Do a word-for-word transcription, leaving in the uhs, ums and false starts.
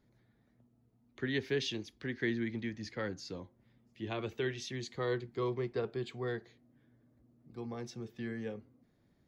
pretty efficient. It's pretty crazy what you can do with these cards. So if you have a thirty series card, go make that bitch work. Go mine some Ethereum.